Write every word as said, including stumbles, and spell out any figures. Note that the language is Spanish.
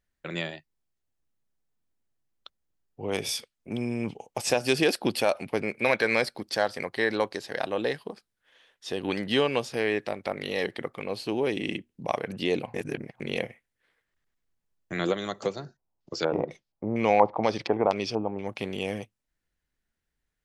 Nieve. Pues, mm, o sea, yo sí he escuchado, pues no me no escuchar, sino que lo que se ve a lo lejos, según yo no se ve tanta nieve, creo que uno sube y va a haber hielo, es de nieve. ¿No es la misma cosa? O sea, Eh, no, es como decir que el granizo es lo mismo que nieve.